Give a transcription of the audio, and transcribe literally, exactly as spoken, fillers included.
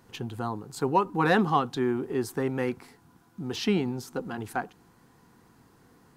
and development. So what, what Emhart do is they make machines that manufacture